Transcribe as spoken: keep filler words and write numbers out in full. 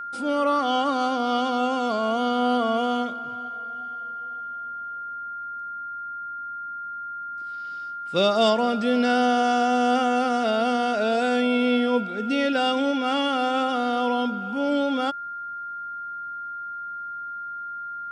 فأردنا أن يبدلهما